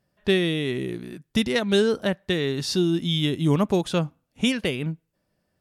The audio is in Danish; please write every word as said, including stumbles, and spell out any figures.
det, det der med at øh, sidde i, i underbukser hele dagen,